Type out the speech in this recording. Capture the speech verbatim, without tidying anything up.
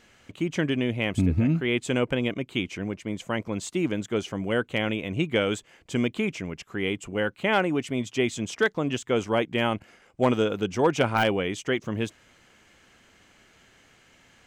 McEachern to New Hampstead. Mm-hmm. That creates an opening at McEachern, which means Franklin Stevens goes from Ware County, and he goes to McEachern, which creates Ware County, which means Jason Strickland just goes right down one of the, the Georgia highways, straight from his